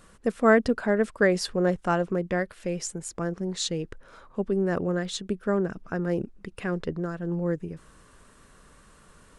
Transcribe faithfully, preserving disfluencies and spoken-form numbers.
Therefore I took heart of grace when I thought of my dark face and spindling shape, hoping that when I should be grown up I might be counted not unworthy of